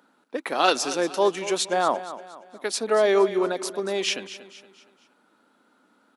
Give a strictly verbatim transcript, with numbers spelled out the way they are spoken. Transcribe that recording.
Because, as I told you just now, I consider I owe you an explanation.